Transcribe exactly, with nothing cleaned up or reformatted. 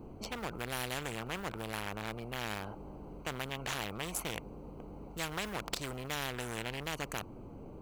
ใช่หมดเวลาแล้วหรือยังไม่หมดเวลานะคะนิน่าแต่มันยังถ่ายไม่เสร็จยังไม่หมดคิวนิน่าเลยแล้วนิน่าจะกลับ